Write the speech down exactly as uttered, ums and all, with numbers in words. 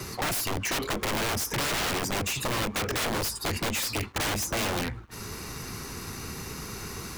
Осень четко продемонстрировали значительную потребность в технических прояснениях.